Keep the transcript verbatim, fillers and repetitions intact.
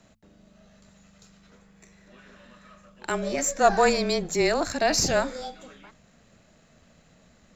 а мне с тобой иметь дело хорошо